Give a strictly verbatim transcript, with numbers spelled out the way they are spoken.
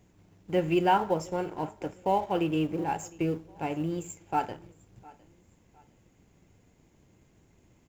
The villa was one of the four holiday villas built by Lee's father.